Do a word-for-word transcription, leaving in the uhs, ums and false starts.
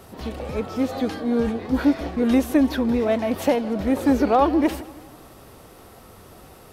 At least you, you, you listen to me when I tell you this is wrong. This